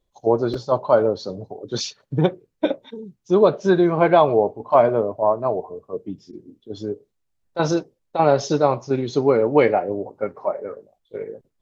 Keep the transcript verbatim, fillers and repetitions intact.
活着就是要快乐生活，就是如果自律会让我不快乐的话，那我何何必自律？就是，但是当然适当自律是为了未来我更快乐嘛，所以